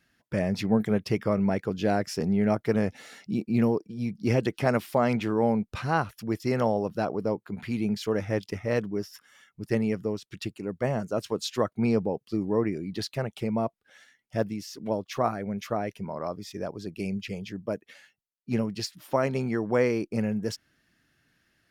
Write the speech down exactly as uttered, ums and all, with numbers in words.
bands. You weren't going to take on Michael Jackson. You're not going to, you, you know, you, you had to kind of find your own path within all of that without competing sort of head to head with, with any of those particular bands. That's what struck me about Blue Rodeo. You just kind of came up, had these, well, Try, when Try came out, obviously that was a game changer, but, you know, just finding your way in, in this